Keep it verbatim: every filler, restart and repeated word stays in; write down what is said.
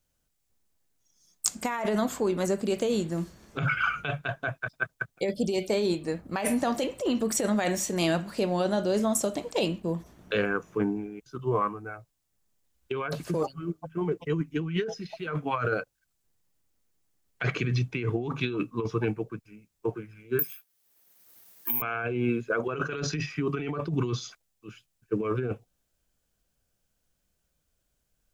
Cara, eu não fui, mas eu queria ter ido. Eu queria ter ido. Mas então tem tempo que você não vai no cinema, porque Moana dois lançou tem tempo. É, foi no início do ano, né? Eu acho que Foi. foi o filme. Eu, eu ia assistir agora aquele de terror que lançou tem pouco de, poucos dias, mas agora eu quero assistir o do Ney Matogrosso. Tu chegou a ver?